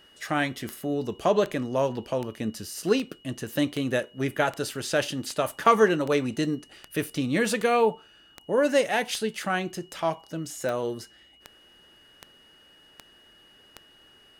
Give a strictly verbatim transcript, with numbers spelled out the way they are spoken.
trying to fool the public and lull the public into sleep, into thinking that we've got this recession stuff covered in a way we didn't fifteen years ago? Or are they actually trying to talk themselves